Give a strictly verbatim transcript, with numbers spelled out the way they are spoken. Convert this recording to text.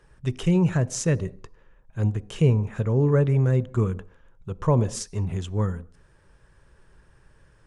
The king had said it, and the king had already made good the promise in his word.